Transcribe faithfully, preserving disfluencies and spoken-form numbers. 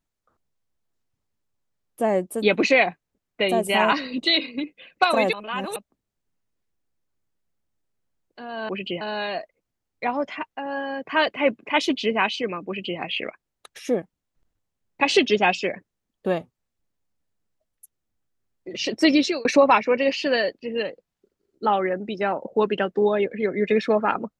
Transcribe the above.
在在也不是，等一下，这范围这么拉的，呃，不是直辖，呃，然后他呃，他他他是直辖市吗？不是直辖市吧？是，他是直辖市。对，是最近是有个说法说这个市的就是老人比较活比较多，有有有这个说法吗？